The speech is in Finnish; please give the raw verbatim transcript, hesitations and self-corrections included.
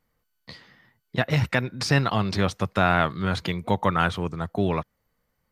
Ja ehkä sen ansiosta tämä myöskin kokonaisuutena kuulostaa